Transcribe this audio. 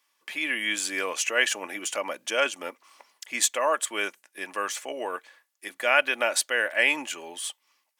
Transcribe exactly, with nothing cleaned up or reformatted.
Peter uses the illustration when he was talking about judgment. He starts with, in verse four, if God did not spare angels